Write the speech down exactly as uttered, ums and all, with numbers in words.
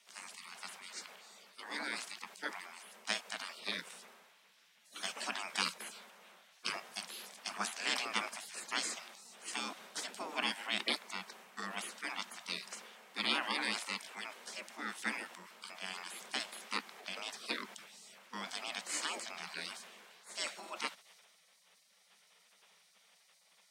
after my confirmation, I realized that the problem that, that I have, I couldn't get, and it, it was leading them to frustration. So people would have reacted or responded to that, but I realized that when people are vulnerable and they're in a state that they need help, or they need a change in their life, they hold it